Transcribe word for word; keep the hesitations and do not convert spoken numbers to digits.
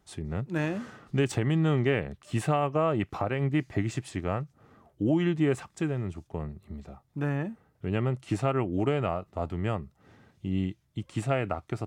수 있는. 네. 근데 재밌는 게 기사가 이 발행 뒤 백이십 시간 오 일 뒤에 삭제되는 조건입니다. 네. 왜냐하면 기사를 오래 놔, 놔두면 이, 이 기사에 낚여서